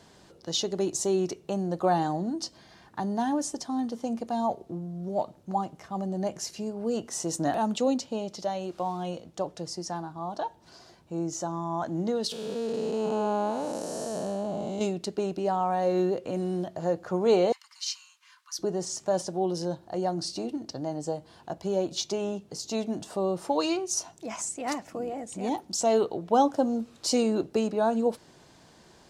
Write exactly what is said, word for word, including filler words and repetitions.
the sugar beet seed in the ground, and now is the time to think about what might come in the next few weeks, isn't it? I'm joined here today by Doctor Susanna Harder, who's our newest new to B B R O in her career, because she was with us first of all as a, a young student and then as a, a PhD student for four years. Yes, yeah, four years. Yeah. yeah. So welcome to B B R O. You're